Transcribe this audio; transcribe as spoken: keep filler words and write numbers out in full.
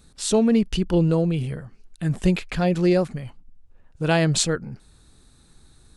So many people know me here and think kindly of me that I am certain